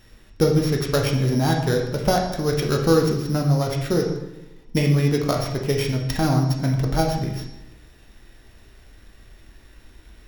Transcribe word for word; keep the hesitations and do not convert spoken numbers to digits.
Though this expression is inaccurate, the fact to which it refers is nonetheless true, namely the classification of talents and capacities.